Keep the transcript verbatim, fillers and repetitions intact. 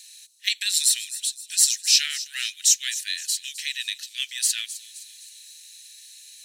Hey, business owners, this is Rashad Brown with Swipe Fast, located in Columbia, South